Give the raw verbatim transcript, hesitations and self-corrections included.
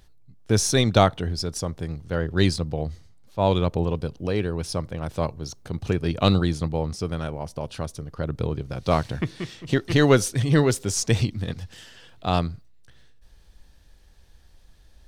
This same doctor who said something very reasonable followed it up a little bit later with something I thought was completely unreasonable, and so then I lost all trust in the credibility of that doctor. here, here was here was the statement. Um,